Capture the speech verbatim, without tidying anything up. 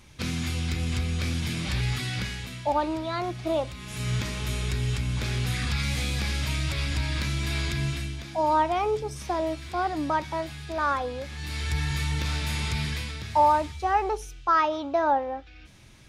Onion crisps. Orange sulfur butterfly. Orchard spider.